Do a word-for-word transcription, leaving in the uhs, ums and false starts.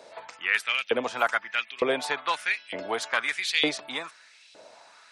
Y a esta hora tenemos en la capital turolense doce, en Huesca dieciséis y en